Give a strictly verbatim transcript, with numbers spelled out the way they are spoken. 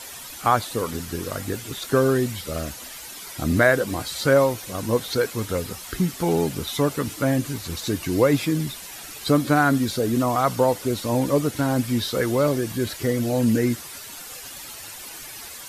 I certainly do. I get discouraged. I, I'm mad at myself. I'm upset with other people, the circumstances, the situations. Sometimes you say, you know, I brought this on. Other times you say, well, it just came on me.